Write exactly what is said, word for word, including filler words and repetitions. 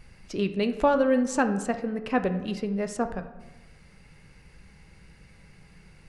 At evening, father and son sat in the cabin eating their supper.